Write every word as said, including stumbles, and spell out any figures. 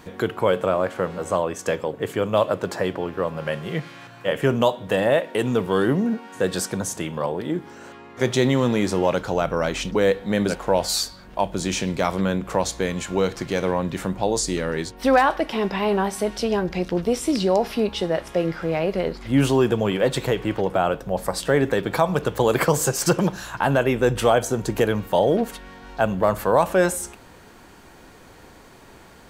A good quote that I like from Azali Stegel: if you're not at the table, you're on the menu. Yeah, if you're not there in the room, they're just gonna steamroll you. There genuinely is a lot of collaboration where members across opposition, government, crossbench work together on different policy areas. Throughout the campaign, I said to young people, this is your future that's being created. Usually the more you educate people about it, the more frustrated they become with the political system, and that either drives them to get involved and run for office,